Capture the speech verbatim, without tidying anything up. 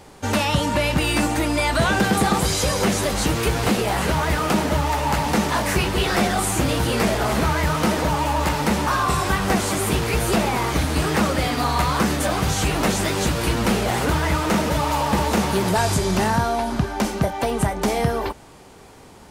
Love to know